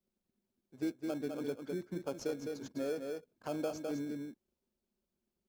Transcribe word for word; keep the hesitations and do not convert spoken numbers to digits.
Wird man den unterkühlten Patienten zu schnell, kann das den